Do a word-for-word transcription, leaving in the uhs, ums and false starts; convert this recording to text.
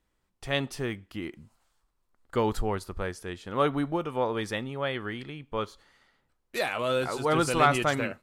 tend to get, go towards the PlayStation. Well, we would have always anyway, really, but yeah. Well, it's just, when was the last time? There.